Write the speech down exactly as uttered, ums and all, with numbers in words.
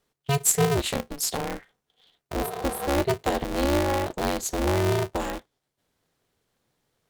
He'd seen the shooting star, and reported that a meteorite lay somewhere nearby.